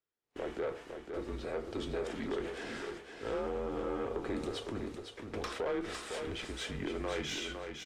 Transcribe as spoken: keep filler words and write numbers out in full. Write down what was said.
like that, like that. Doesn't have, doesn't have to be like. Uh, okay, let's put it. Let's put it on five. As you can see, a nice, nice.